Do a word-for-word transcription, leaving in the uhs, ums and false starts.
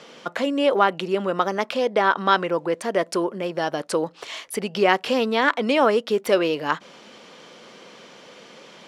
Mwaka-inĩ wa ngiri ĩmwe magana kenda ma mĩrongo ĩtandatũ na ithathatũ, ciringi ya Kenya nĩyo ĩkĩte wega